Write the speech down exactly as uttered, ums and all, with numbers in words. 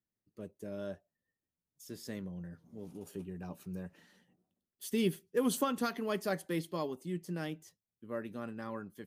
but uh, it's the same owner. We'll we'll figure it out from there. Steve, it was fun talking White Sox baseball with you tonight. We've already gone an hour and